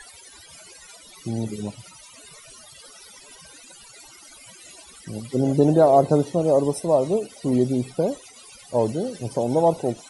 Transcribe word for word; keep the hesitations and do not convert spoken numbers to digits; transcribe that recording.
Hmm. Benim, benim bir arkadaşımın bir arabası vardı. Q yedi X'te. Audi. Mesela onda var koltuk.